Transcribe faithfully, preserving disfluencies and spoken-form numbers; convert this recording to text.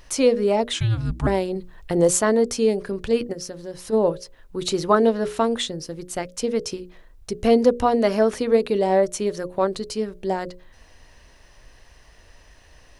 of the action of the brain and the sanity and completeness of the thought, which is one of the functions of its activity, depend upon the healthy regularity of the quantity of blood